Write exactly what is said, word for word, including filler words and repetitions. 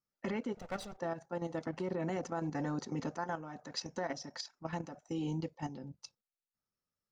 Redditi kasutajad panid aga kirja need vandenõud, mida täna loetakse tõeseks, vahendab The Independent.